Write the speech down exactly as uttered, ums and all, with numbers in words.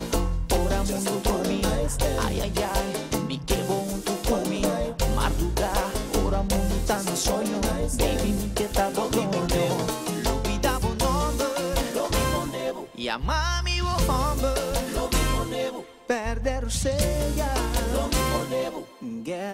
Ora mundo dorme, ai ai ai, me quebrou um tu come. Madrugar, ora mundo tá no sonho, baby me que tá dormindo. Lupita bo number, lo mismo devo. Chiamami o humble, lo mismo devo. Perder o seja, lo mismo devo.